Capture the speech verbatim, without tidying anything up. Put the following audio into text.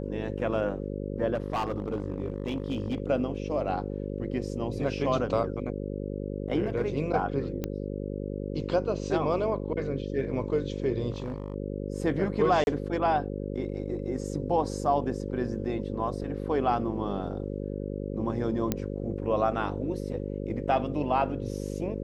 né, aquela velha fala do brasileiro, tem que rir para não chorar, porque senão você chora mesmo. Né? É inacreditável, inacreditável isso. E cada semana não. é uma coisa, uma coisa diferente, né? Você viu que coisa... lá, ele foi lá, esse boçal desse presidente nosso, ele foi lá numa, numa reunião de cúpula lá na Rússia, ele estava do lado de cinco